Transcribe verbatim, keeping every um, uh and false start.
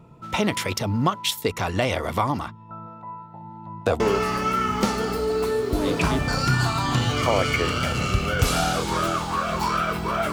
penetrate a much thicker layer of armor. The